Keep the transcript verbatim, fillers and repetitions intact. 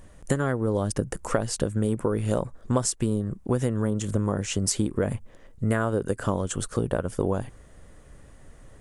Then I realized that the crest of Maybury Hill must be within range of the Martian's heat ray, now that the college was cleared out of the way.